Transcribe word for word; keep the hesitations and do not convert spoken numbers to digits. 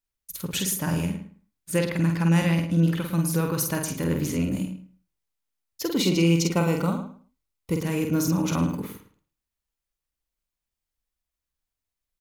Przystaje, zerka na kamerę i mikrofon z logo stacji telewizyjnej. Co tu się dzieje ciekawego? Pyta jedno z małżonków.